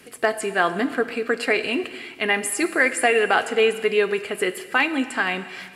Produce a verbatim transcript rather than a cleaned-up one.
It's Betsy Veldman for Paper Tray Incorporated, and I'm super excited about today's video because it's finally time